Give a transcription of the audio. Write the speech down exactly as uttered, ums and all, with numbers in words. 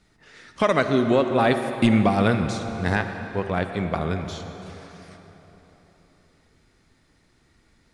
ข้อต่อไปคือ work life imbalance นะฮะ work life imbalance